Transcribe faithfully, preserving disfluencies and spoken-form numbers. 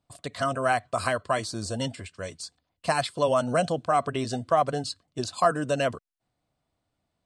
to counteract the higher prices and interest rates. Cash flow on rental properties in Providence is harder than ever.